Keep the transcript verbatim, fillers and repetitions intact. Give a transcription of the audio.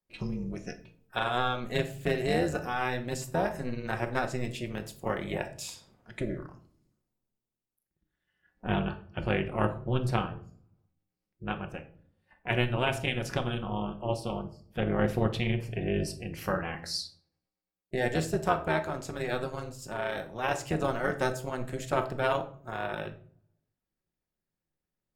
coming with it? Um, if it is, I missed that, and I have not seen achievements for it yet. I could be wrong. I don't know. I played Ark one time. Not my thing. And then the last game that's coming in on also on February fourteenth is Infernax. Yeah, just to talk back on some of the other ones, uh, Last Kids on Earth, that's one Kush talked about. Uh,